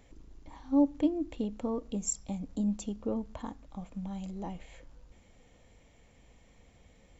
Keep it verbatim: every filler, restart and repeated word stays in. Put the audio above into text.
Helping people is an integral part of my life.